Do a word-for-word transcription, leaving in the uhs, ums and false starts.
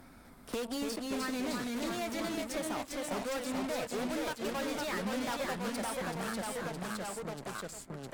계기 십 분 안에는 희미해지는 빛에서 어두워지는데 오 분밖에 걸리지 않는다고 덧붙였습니다.